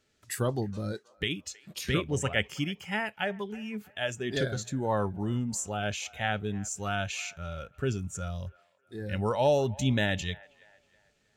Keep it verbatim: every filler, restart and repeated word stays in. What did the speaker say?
trouble, but Bait Bait was like a kitty cat, I believe, as they took yeah. us to our room slash cabin slash uh, prison cell. Yeah. And we're all demagic.